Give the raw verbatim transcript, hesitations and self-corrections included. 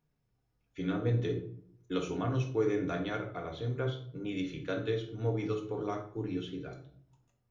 Finalmente, los humanos pueden dañar a las hembras nidificantes movidos por la curiosidad.